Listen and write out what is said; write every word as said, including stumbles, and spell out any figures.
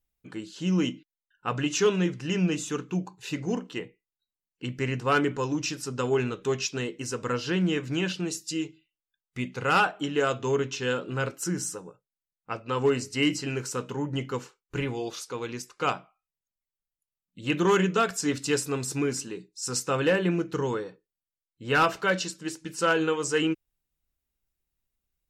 хилой, облеченной в длинный сюртук фигурки, и перед вами получится довольно точное изображение внешности Петра Илеодорыча Нарциссова, одного из деятельных сотрудников Приволжского листка. Ядро редакции в тесном смысле составляли мы трое. Я в качестве специального заимствования